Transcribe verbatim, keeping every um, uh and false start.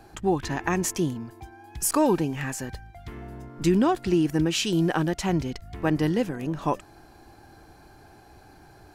water and steam. Scalding hazard. Do not leave the machine unattended when delivering hot